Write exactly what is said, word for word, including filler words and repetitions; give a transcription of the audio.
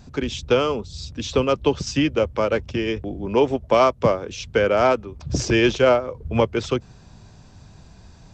cristãos estão na torcida para que o novo Papa esperado seja uma pessoa